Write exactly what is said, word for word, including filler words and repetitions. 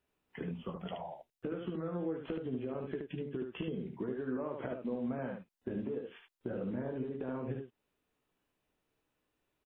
Didn't stop at all. Let us remember what it says in John fifteen thirteen. Greater love hath no man than this, that a man lay down his